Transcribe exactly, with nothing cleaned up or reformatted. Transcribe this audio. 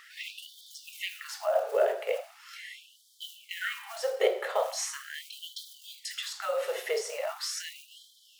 things weren't working. I was a bit concerned to just go for physio, so